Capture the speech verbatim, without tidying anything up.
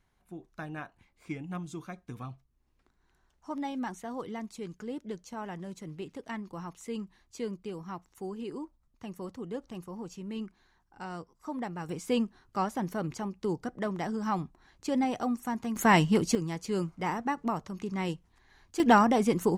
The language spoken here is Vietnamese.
vụ tai nạn khiến năm du khách tử vong. Hôm nay, mạng xã hội lan truyền clip được cho là nơi chuẩn bị thức ăn của học sinh trường tiểu học Phú Hữu, thành phố Thủ Đức, thành phố Hồ Chí Minh, uh, không đảm bảo vệ sinh, có sản phẩm trong tủ cấp đông đã hư hỏng. Trưa nay, ông Phan Thanh Phải, hiệu trưởng nhà trường đã bác bỏ thông tin này. Trước đó, đại diện phụ